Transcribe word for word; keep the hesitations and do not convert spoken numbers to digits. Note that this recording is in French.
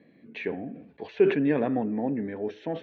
pour soutenir l'amendement numéro cent